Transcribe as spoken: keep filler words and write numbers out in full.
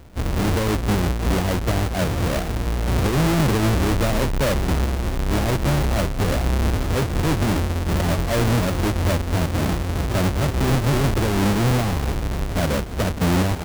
Bedeutung Leiter Aufhör. Premium Bringleser auf Deutsch. Leiter Aufhör. Exklusiv. Drei Augen auf die Kopfkarte. Kontaktlinsen und Brillen im Laden. Bei der Stadt